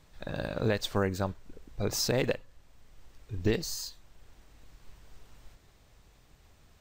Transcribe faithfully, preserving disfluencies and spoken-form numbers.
Uh, let's for example say that this